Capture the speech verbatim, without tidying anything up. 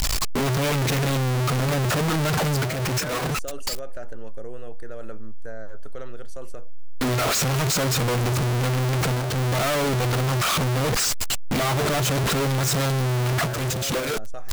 وطبعا كمان كمان بفضل ناكل زكاة الصلصة بقى بتاعت المكرونة وكده، ولا بتاكلها من غير صلصة؟ لا بصراحة بصلصة برضه، فممكن بقى وبضربها في الخلاط مع بقى شوية توم مثلا، حطيت شوية صح